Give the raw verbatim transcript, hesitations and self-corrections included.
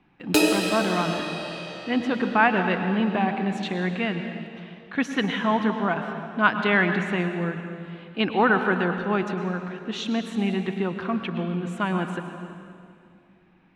and spread butter on it, then took a bite of it and leaned back in his chair again. Kristen held her breath, not daring to say a word. In order for their ploy to work, the Schmidts needed to feel comfortable in the silence.